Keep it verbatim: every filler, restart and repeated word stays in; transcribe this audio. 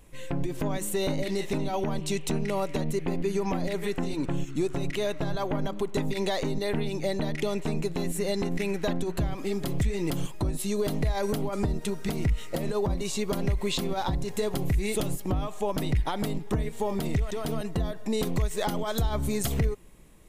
Before I say anything, I want you to know that baby, you're my everything. You're the girl that I wanna put a finger in the ring, and I don't think there's anything that will come in between. Cause you and I, we were meant to be. Hello, Wali Shiva no Kushiva at the table feet. So smile for me, I mean pray for me. Don't, don't doubt me, cause our love is real.